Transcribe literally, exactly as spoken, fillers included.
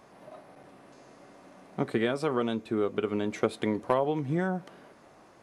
Okay guys, I've run into a bit of an interesting problem here.